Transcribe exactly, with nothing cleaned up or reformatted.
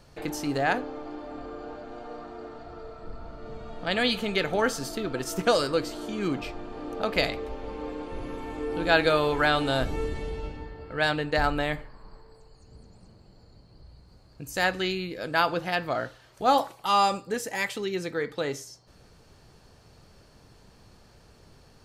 I could see that. I know you can get horses too, but it's still, it looks huge. Okay. We gotta go around the, around and down there. And sadly, not with Hadvar. Well, um, this actually is a great place.